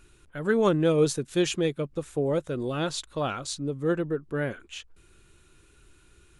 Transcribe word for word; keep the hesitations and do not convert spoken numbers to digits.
Everyone knows that fish make up the fourth and last class in the vertebrate branch.